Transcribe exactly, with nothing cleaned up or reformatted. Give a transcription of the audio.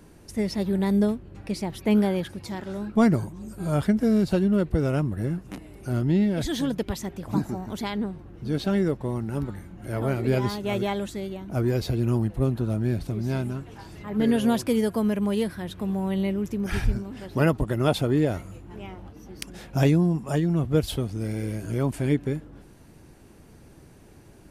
Esté desayunando, que se abstenga de escucharlo. Bueno, a la gente de desayuno le puede dar hambre, ¿eh? A mí... Eso solo te pasa a ti, Juanjo, o sea, no. Yo he salido con hambre. Ya, no, bueno, había ya, des... ya, ya lo sé, ya. Había desayunado muy pronto también esta sí, mañana. Sí. Al menos pero... no has querido comer mollejas, como en el último que hicimos. Bueno, porque no las sabía. Ya, sí, sí. Hay, un, hay unos versos de León Felipe